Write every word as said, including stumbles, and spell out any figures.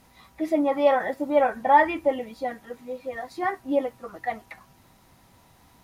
que se añadieron estuvieron radio y televisión, refrigeración y electromecánica.